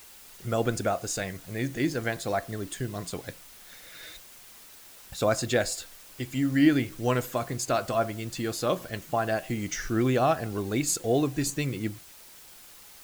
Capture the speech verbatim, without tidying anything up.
Melbourne's about the same. And these, these events are like nearly two months away. So I suggest, if you really want to fucking start diving into yourself and find out who you truly are and release all of this thing that you've